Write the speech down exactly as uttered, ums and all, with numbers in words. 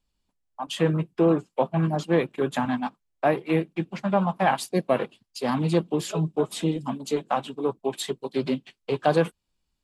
মানুষের মৃত্যু কখন আসবে কেউ জানে না। তাই এ- এই প্রশ্নটা মাথায় আসতেই পারে যে আমি যে পরিশ্রম করছি, আমি যে কাজগুলো করছি প্রতিদিন, এই কাজের